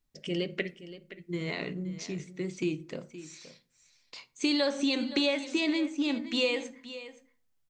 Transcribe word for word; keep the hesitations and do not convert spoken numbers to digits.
que le pretende dar un chistecito. Si los cien pies tienen cien pies,